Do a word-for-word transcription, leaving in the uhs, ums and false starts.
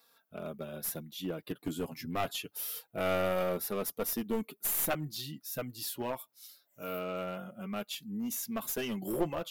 euh, ben, samedi à quelques heures du match. Euh, ça va se passer donc samedi, samedi soir. Euh, un match Nice-Marseille, un gros match